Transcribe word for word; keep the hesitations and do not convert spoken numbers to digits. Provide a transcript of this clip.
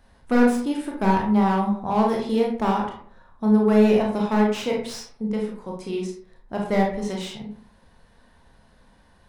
Vronsky forgot now all that he had thought on the way of the hardships and difficulties of their position.